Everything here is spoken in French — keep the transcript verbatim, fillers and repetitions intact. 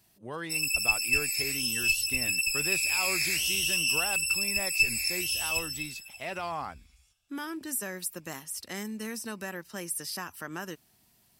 worrying about irritating your skin. For this allergy season, grab Kleenex and face allergies head on. Mom deserves the best, and there's no better place to shop for Mother's